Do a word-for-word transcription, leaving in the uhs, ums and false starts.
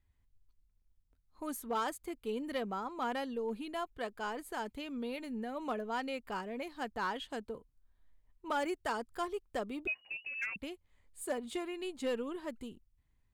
હું સ્વાસ્થ્ય કેન્દ્રમાં મારા લોહીના પ્રકાર સાથે મેળ ન મળવાને કારણે હતાશ હતો. મારી તાત્કાલિક તબીબી માટે સર્જરીની જરૂર હતી.